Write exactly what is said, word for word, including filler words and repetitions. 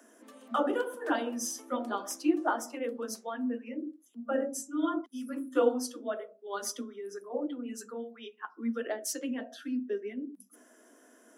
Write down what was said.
A bit of a rise from last year. Last year it was one million, but it's not even close to what it was two years ago. Two years ago we we were at sitting at three billion.